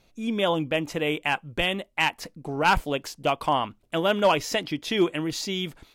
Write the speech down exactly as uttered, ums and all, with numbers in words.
emailing Ben today at ben at graflix dot com and let him know I sent you too, and receive